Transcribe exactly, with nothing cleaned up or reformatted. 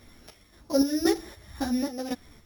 ഒന്ന് ഒന്ന് എന്താ പറയുക